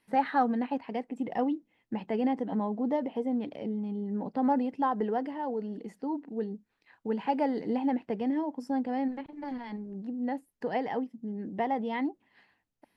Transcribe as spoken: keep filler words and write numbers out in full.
مساحة ومن ناحية حاجات كتير قوي محتاجينها تبقى موجودة، بحيث ان ال- ان المؤتمر يطلع بالواجهة والاسلوب وال والحاجة اللي احنا محتاجينها، وخصوصا كمان ان احنا هنجيب ناس تقال قوي في البلد يعني.